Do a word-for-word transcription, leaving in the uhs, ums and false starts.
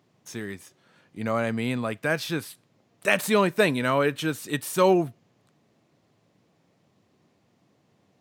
series. You know what I mean? Like, that's just, that's the only thing, you know? It just, it's so